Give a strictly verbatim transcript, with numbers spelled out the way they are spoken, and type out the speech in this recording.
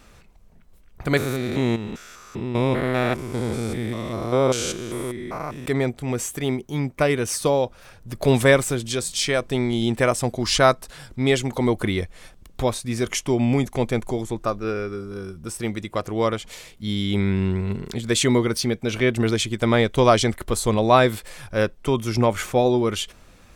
Também um, basicamente uma stream inteira só de conversas, de just chatting e interação com o chat, mesmo como eu queria. Posso dizer que estou muito contente com o resultado da, da, da stream vinte e quatro horas e hum, deixei o meu agradecimento nas redes, mas deixo aqui também a toda a gente que passou na live, a todos os novos followers.